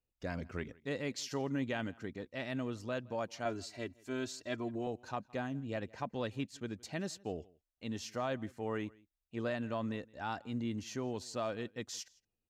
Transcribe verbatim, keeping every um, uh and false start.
game of cricket. Extraordinary game of cricket. And it was led by Travis Head, first ever World Cup game. He had a couple of hits with a tennis ball in Australia before he, he landed on the uh, Indian shores. So it, ex-